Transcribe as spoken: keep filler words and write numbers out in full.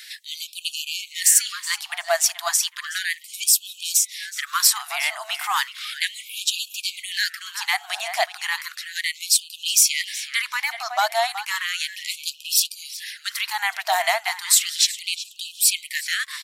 Walaupun negara masih lagi mendapat situasi penularan covid sembilan belas termasuk varian Omicron, namun kerajaan tidak menolak kemungkinan menyekat pergerakan keluar dan masuk ke Malaysia daripada pelbagai negara yang dianggap risiko. Menteri Kanan Pertahanan Datuk Seri Hishamuddin Hussein berkata,